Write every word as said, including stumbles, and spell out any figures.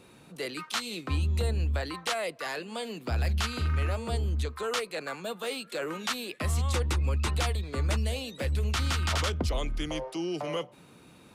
Deliki, vegan, validate, almond, valagi, meraman, jokerega, namme vai karungi. ऐसी छोटी मोटी गाड़ी में मैं नहीं बैठूंगी। अबे जानती नहीं तू हूँ मैं